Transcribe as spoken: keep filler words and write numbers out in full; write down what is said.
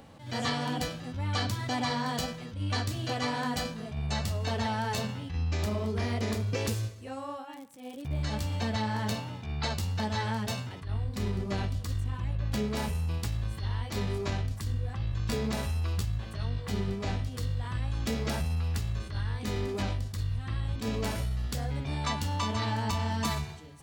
Oh, let her be your teddy bear. I don't do rock you tight, do rock, slide, do rock, do rock, do rock. I don't do rock you lie, do rock, slide, do rock, kind, do rock, loving her.